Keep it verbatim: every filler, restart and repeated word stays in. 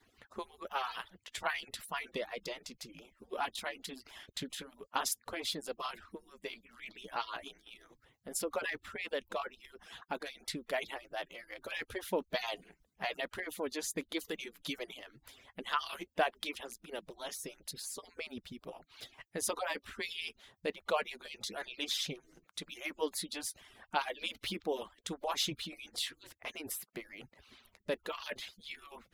who are trying to find their identity, who are trying to, to, to ask questions about who they really are in you. And so, God, I pray that, God, you are going to guide her in that area. God, I pray for Ben, and I pray for just the gift that you've given him and how that gift has been a blessing to so many people. And so, God, I pray that, God, you're going to unleash him to be able to just uh, lead people to worship you in truth and in spirit. That, God, you